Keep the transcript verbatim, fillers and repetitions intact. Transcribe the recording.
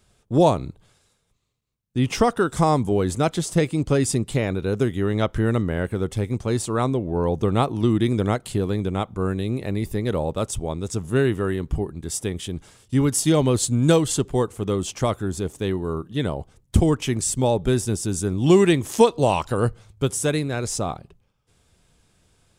One, the trucker convoy is not just taking place in Canada. They're gearing up here in America. They're taking place around the world. They're not looting. They're not killing. They're not burning anything at all. That's one. That's a very, very important distinction. You would see almost no support for those truckers if they were, you know, torching small businesses and looting Foot Locker, but setting that aside.